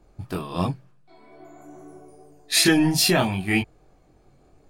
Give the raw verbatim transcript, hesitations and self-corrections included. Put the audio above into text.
德。身向云。